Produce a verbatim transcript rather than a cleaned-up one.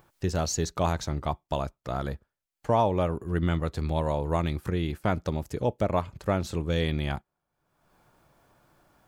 sisälsi siis kahdeksan kappaletta, eli Prowler, Remember Tomorrow, Running Free, Phantom of the Opera, Transylvania,